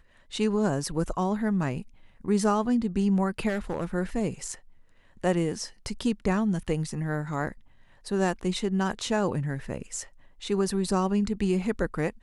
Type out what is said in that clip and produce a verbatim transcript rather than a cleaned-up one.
She was, with all her might, resolving to be more careful of her face, that is, to keep down the things in her heart, so that they should not show in her face. She was resolving to be a hypocrite